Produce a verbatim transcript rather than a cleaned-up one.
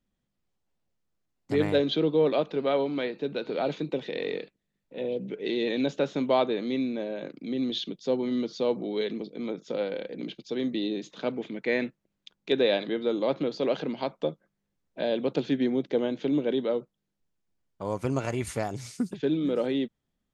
بيبدا تمام. ينشروا جوه القطر بقى، وهم تبدا تبقى عارف انت الخ... آه، ب- آه، الناس تقسم بعض، مين آه، مين مش متصاب ومين متصاب، واللي مش متصابين بيستخبوا في مكان كده يعني. بيفضل لغايه ما يوصلوا اخر محطه، آه، البطل فيه بيموت كمان. فيلم غريب قوي، هو فيلم غريب فعلا. فيلم رهيب.